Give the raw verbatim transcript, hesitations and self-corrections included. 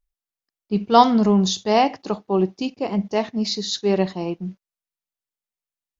Dy plannen rûnen speak troch politike en technyske swierrichheden.